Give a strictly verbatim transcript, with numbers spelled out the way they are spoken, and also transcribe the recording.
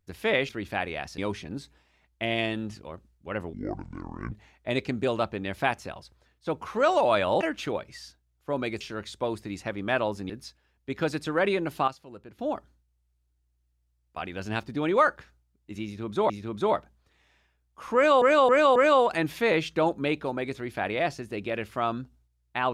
The fish, free fatty acids in the oceans, and or whatever water they're in, and it can build up in their fat cells. So krill oil, better choice for omega three are exposed to these heavy metals and it's because it's already in the phospholipid form. Body doesn't have to do any work. It's easy to absorb. Easy to absorb. Krill, krill, krill, krill, and fish don't make omega three fatty acids. They get it from